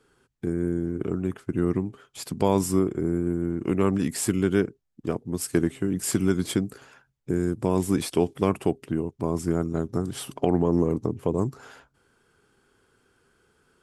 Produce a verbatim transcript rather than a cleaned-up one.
Ee, Örnek veriyorum. İşte bazı e, önemli iksirleri yapması gerekiyor. İksirler için e, bazı işte otlar topluyor bazı yerlerden, işte ormanlardan falan.